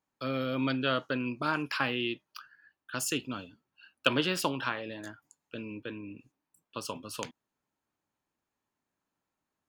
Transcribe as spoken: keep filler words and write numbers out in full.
เออ มันจะเป็นบ้านไทย คลาสสิกหน่อย แต่ไม่ใช่ทรงไทยเลยนะ เป็น เป็นผสม ๆ